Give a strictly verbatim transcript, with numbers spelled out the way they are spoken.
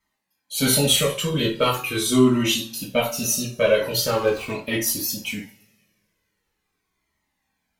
Ce sont surtout les parcs zoologiques qui participent à la conservation ex situ.